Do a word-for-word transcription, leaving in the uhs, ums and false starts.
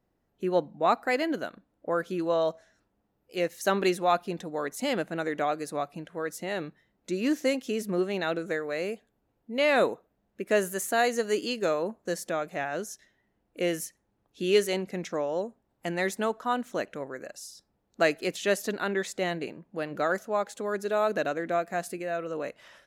He will walk right into them. Or he will, if somebody's walking towards him, if another dog is walking towards him, do you think he's moving out of their way? No, because the size of the ego this dog has is he is in control and there's no conflict over this. Like, it's just an understanding. When Garth walks towards a dog, that other dog has to get out of the way.